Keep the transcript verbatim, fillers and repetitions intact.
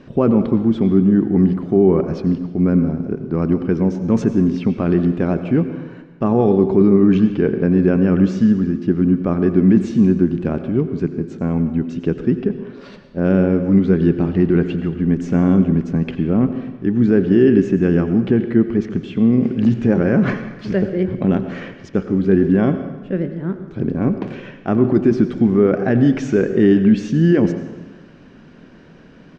Trois d'entre vous sont venus au micro, à ce micro même de Radio Présence, dans cette émission parler littérature. Par ordre chronologique, l'année dernière, Lucie, vous étiez venue parler de médecine et de littérature. Vous êtes médecin en milieu psychiatrique. Euh, vous nous aviez parlé de la figure du médecin, du médecin écrivain, et vous aviez laissé derrière vous quelques prescriptions littéraires. Tout à fait. Voilà. J'espère que vous allez bien. Je vais bien. Très bien. À vos côtés se trouvent Alix et Lucie.